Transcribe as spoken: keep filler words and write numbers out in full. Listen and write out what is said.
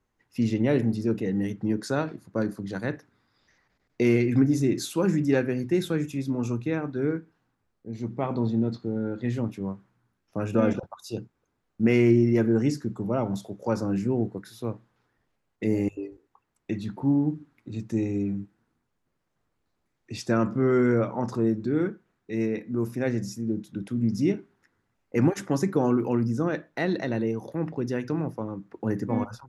fille géniale, et je me disais, ok, elle mérite mieux que ça, il faut pas, il faut que j'arrête. Et je me disais, soit je lui dis la vérité, soit j'utilise mon joker de je pars dans une autre euh, région, tu vois. Enfin, je dois, je dois partir. Mais il y avait le risque que voilà, on se recroise un jour ou quoi que ce soit. Et, et du coup, j'étais j'étais un peu entre les deux. Et, mais au final, j'ai décidé de, de tout lui dire. Et moi, je pensais qu'en le- en lui disant, elle, elle allait rompre directement. Enfin, on n'était pas en relation.